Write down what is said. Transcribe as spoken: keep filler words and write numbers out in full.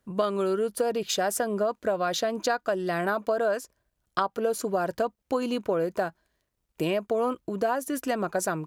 बंगळुरूचो रिक्षा संघ प्रवाशांच्या कल्याणापरस आपलो सुवार्थ पयलीं पळयता तें पळोवन उदास दिसलें म्हाका सामकें.